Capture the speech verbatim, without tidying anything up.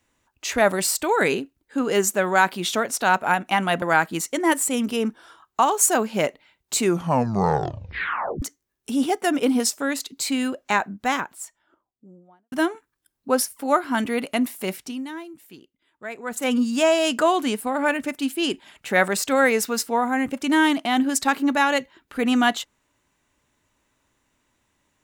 Trevor Story, who is the Rockies shortstop um, and my Rockies, in that same game also hit two home runs. He hit them in his first two at-bats. One of them was four hundred fifty-nine feet, right? We're saying, yay, Goldie, four hundred fifty feet. Trevor Story's was four hundred fifty-nine, and who's talking about it? Pretty much